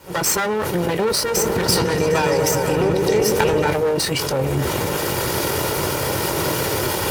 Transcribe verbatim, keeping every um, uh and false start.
basado en numerosas personalidades ilustres a lo largo de su historia.